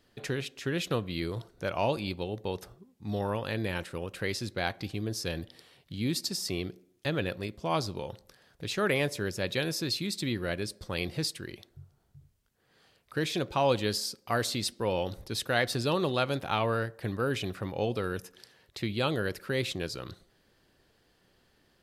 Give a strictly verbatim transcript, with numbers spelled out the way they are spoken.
The tra- traditional view that all evil, both moral and natural, traces back to human sin used to seem eminently plausible. The short answer is that Genesis used to be read as plain history. Christian apologist R C Sproul describes his own eleventh hour conversion from old earth to young earth creationism.